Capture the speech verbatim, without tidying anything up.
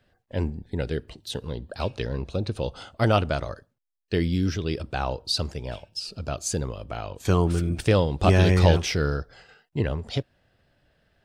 and you know they're certainly out there and plentiful, are not about art. They're usually about something else, about cinema, about film and film, popular yeah, yeah. culture, you know, hip